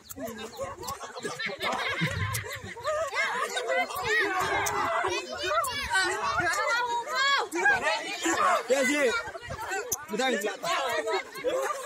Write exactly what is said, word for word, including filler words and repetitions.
Ya sih, udah